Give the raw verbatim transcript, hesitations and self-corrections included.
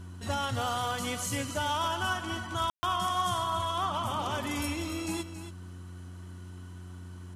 Да она не всегда на видна.